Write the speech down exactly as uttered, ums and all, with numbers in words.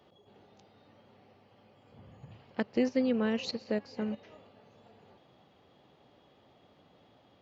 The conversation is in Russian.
А ты занимаешься сексом.